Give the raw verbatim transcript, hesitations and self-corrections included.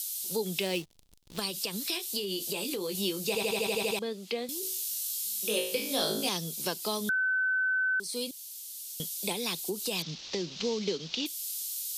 vùng trời và chẳng khác gì dải lụa dịu dàng mơn trớn đẹp đến ngỡ ngàng, và con xuyến đã là của chàng từ vô lượng kiếp.